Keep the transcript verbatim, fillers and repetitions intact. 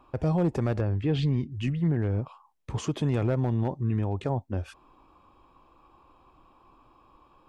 La parole est à Madame Virginie Duby-Muller, pour soutenir l'amendement numéro quarante-neuf.